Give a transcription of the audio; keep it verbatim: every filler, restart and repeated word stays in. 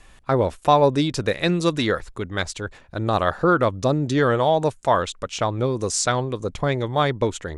I will follow thee to the ends of the earth, good master, and not a herd of dun deer in all the forest but shall know the sound of the twang of my bowstring.